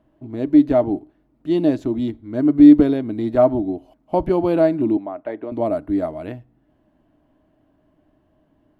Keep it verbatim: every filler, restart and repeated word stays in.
မဲပေးကြဖို့ပြင်းနေဆိုပြီးမဲမပေးပဲလဲမနေကြဖို့ကိုဟောပြောပွဲတိုင်းလိုလိုမှာတိုက်တွန်းသွားတာတွေ့ရပါတယ်